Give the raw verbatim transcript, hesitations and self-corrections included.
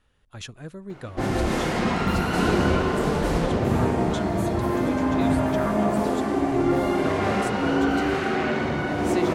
I shall ever regard to introduce the Germans.